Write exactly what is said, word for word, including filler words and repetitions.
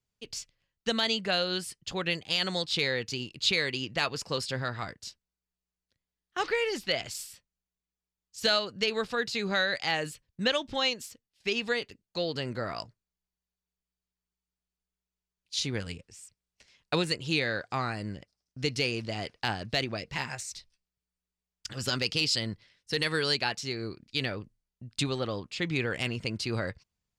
the money goes toward an animal charity charity that was close to her heart. How great is this? So they refer to her as Middle Point's favorite Golden Girl. She really is. I wasn't here on the day that uh, Betty White passed. I was on vacation, so I never really got to, you know, do a little tribute or anything to her.